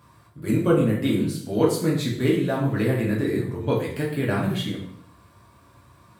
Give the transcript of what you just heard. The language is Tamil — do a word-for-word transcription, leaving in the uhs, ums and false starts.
வின் பண்ணின டீம் ஸ்போர்ட்ஸ்மேன்ஷிப்பே இல்லாம விளையாடினது ரொம்ப வெக்கக்கேடான விஷயம்.